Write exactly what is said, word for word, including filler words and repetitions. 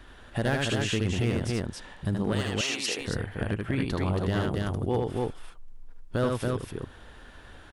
had actually shaken hands, and the landscaper had agreed to lie down with the wolf. Belfield